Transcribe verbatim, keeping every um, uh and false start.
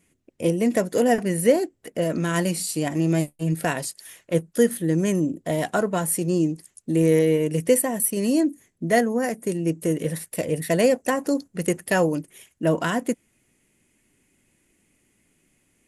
اللي انت بتقولها بالذات آه، معلش يعني ما ينفعش. الطفل من آه، اربع سنين ل- لتسع سنين، ده الوقت اللي بت... الخ- الخلايا بتاعته بتتكون. لو قعدت